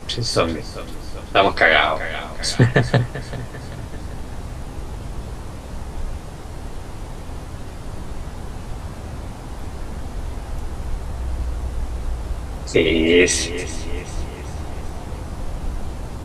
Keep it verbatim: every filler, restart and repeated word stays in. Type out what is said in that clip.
Son, estamos cagados. Sí, sí, sí.